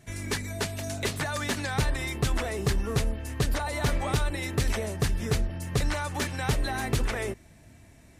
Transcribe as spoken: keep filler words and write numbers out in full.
It's how hypnotic the way you move. That's why I wanted to get to you, and I would not like a man.